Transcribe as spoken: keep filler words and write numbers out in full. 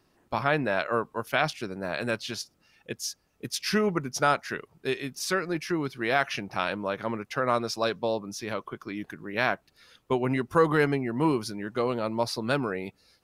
behind that or, or faster than that. And that's just, it's, it's true, but it's not true. It, it's certainly true with reaction time. Like, I'm going to turn on this light bulb and see how quickly you could react. But when you're programming your moves and you're going on muscle memory,